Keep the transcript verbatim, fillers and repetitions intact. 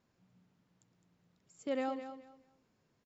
сериал